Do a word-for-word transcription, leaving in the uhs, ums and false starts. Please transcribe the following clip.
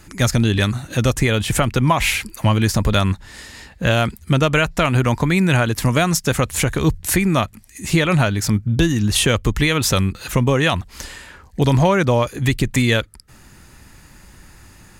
ganska nyligen, daterad tjugofemte mars om man vill lyssna på den. Men där berättar han hur de kom in i det här lite från vänster för att försöka uppfinna hela den här liksom bilköpupplevelsen från början. Och de har idag, vilket är